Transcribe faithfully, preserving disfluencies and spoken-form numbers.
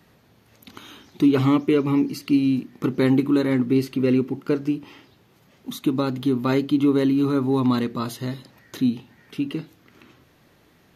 तो यहाँ पे अब हम इसकी परपेंडिकुलर एंड बेस की वैल्यू पुट कर दी। उसके बाद ये y की जो वैल्यू है वो हमारे पास है थ्री, ठीक है।